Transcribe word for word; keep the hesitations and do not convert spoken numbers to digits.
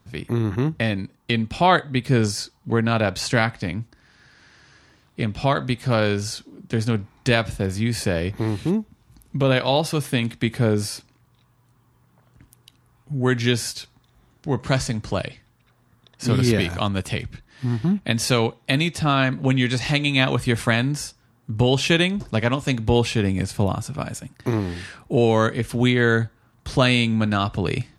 Mm-hmm. And in part because we're not abstracting, in part because there's no depth, as you say, mm-hmm. but I also think because we're just, we're pressing play, so to yeah. speak, on the tape. Mm-hmm. And so anytime when you're just hanging out with your friends, bullshitting, like I don't think bullshitting is philosophizing. Mm. Or if we're playing Monopoly